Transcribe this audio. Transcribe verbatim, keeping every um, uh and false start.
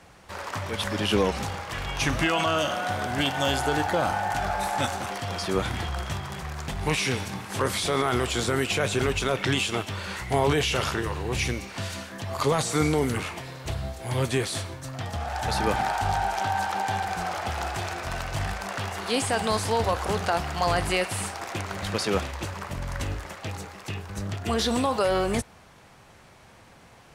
Очень переживал. Чемпиона видно издалека. Спасибо. Очень профессионально, очень замечательно, очень отлично. Молодец, Шахрёр. Очень классный номер. Молодец. Спасибо. Есть одно слово. Круто. Молодец. Спасибо. Мы же много...